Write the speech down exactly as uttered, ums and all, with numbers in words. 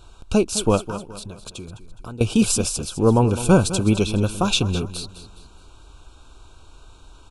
Plates were out next year, and the Heath sisters were among the first to read it in the fashion notes.